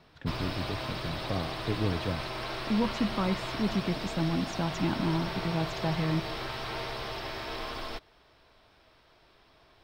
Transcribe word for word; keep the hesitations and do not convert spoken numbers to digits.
completely different things, but it will adjust. What advice would you give to someone starting out now with regards to their hearing?